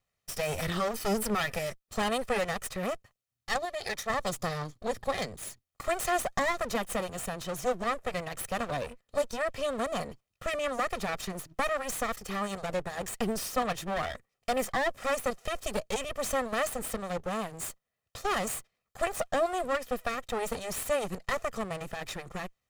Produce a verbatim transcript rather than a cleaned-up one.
Stay at Whole Foods Market. Planning for your next trip? Elevate your travel style with Quince. Quince has all the jet-setting essentials you'll want for your next getaway, like European linen, premium luggage options, buttery soft Italian leather bags, and so much more. And is all priced at fifty to eighty percent less than similar brands. Plus, Quince only works with factories that use safe and ethical manufacturing practices.